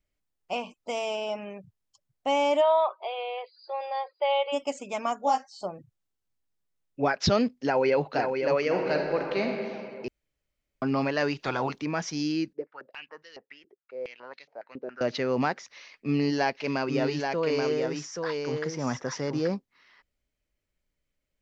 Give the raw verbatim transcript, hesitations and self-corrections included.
Este, pero es una serie que se llama Watson. Watson, la voy a La buscar, voy a la voy a buscar. buscar porque no me la he visto. La última sí, después, antes de The Pitt, que era la que estaba contando de H B O Max, mm, la que me había La visto que me había es, visto ay, ¿cómo es que se llama es, esta ay, ¿cómo es que- serie?